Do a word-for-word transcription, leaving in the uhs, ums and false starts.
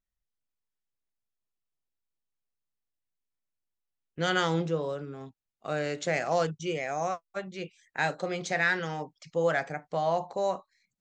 No, no, un giorno. Eh, cioè oggi è oggi, eh, cominceranno tipo ora tra poco